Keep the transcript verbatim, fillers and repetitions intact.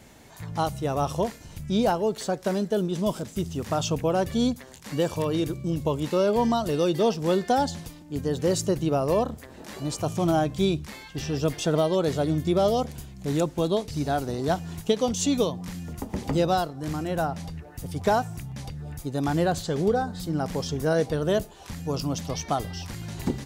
hacia abajo y hago exactamente el mismo ejercicio. Paso por aquí, dejo ir un poquito de goma, le doy dos vueltas y desde este tibador, en esta zona de aquí, si sois observadores, hay un tibador que yo puedo tirar de ella. ¿Qué consigo? Llevar de manera eficaz y de manera segura, sin la posibilidad de perder pues nuestros palos.